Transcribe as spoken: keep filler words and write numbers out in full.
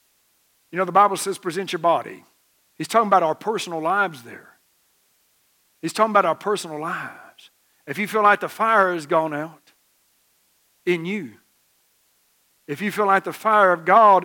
You know, the Bible says present your body. He's talking about our personal lives there. He's talking about our personal lives. If you feel like the fire has gone out in you, if you feel like the fire of God